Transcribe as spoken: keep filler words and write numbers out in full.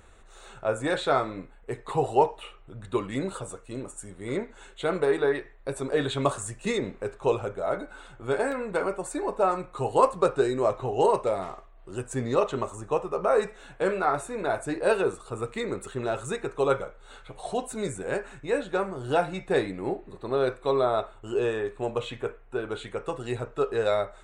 אז יש שם קורות גדולים, חזקים, מסיביים, שהם באלה, בעצם אלה שמחזיקים את כל הגג, והם באמת עושים אותם, קורות בתינו, הקורות הרציניות שמחזיקות את הבית, הם נעשים מעצי ארז חזקים, הם צריכים להחזיק את כל הגג. עכשיו, חוץ מזה, יש גם רהיתנו, זאת אומרת, כל ה... כמו בשיקת, בשיקתות,